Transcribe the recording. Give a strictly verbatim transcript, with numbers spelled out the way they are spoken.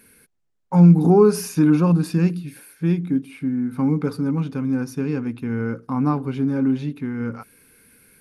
En gros, c'est le genre de série qui fait que tu... Enfin, moi, personnellement, j'ai terminé la série avec euh, un arbre généalogique euh,